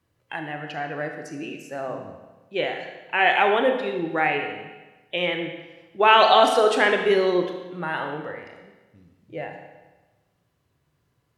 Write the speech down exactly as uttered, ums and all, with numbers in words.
I never tried to write for T V. So yeah, I, I want to do writing, and while also trying to build my own brand. Yeah.